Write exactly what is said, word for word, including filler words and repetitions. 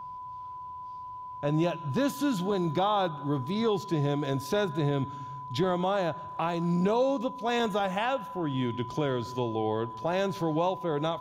And yet this is when God reveals to him and says to him, Jeremiah, I know the plans I have for you, declares the Lord, plans for welfare, not